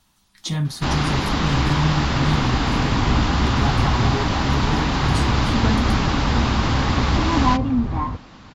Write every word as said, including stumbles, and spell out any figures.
James Joseph Edwin Lee,